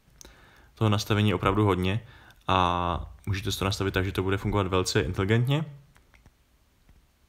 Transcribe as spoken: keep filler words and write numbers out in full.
Toho nastavení je opravdu hodně a můžete to nastavit tak, že to bude fungovat velice inteligentně.